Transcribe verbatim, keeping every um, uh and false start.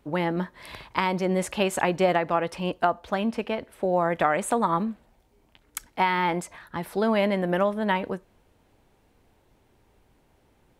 whim. And in this case, I did. I bought a, a plane ticket for Dar es Salaam, and I flew in in the middle of the night with